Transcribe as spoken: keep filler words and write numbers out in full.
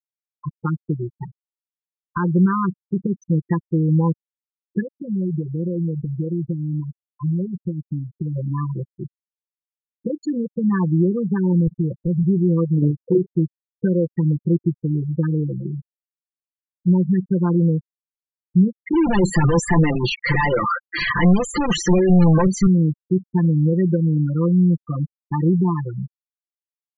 pasivita. Ak má skutočne takú moc, prečo nejde verejne do Jeruzalema a neuplatí svoje nároky? Prečo nekoná v Jeruzaleme tie obdivuhodné skutky, ktoré sa mu pripisujú v Galilei? Naznačovali mu: neskrývaj sa v osamelých krajoch a neslúž svojimi mocnými skutkami nevedomým roľníkom a rybárom.